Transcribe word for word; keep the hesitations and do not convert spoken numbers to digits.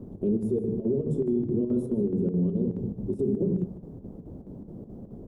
And he said, I want to write a song with you, Lionel. He said, what